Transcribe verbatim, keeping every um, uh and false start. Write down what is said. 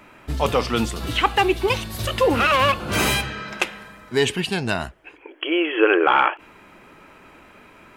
Otto Schlünzel. Ich habe damit nichts zu tun. Hallo? Wer spricht denn da? Gisela.